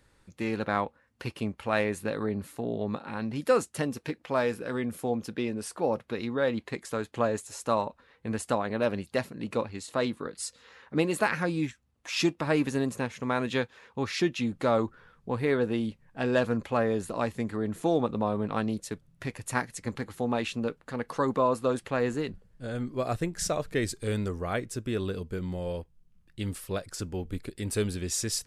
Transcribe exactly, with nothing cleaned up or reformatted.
deal about picking players that are in form, and he does tend to pick players that are in form to be in the squad, but he rarely picks those players to start in the starting eleven. He's definitely got his favourites. I mean, is that how you should behave as an international manager, or should you go, well, here are the eleven players that I think are in form at the moment, I need to pick a tactic and pick a formation that kind of crowbars those players in? Um, well, I think Southgate's earned the right to be a little bit more inflexible in terms of his system.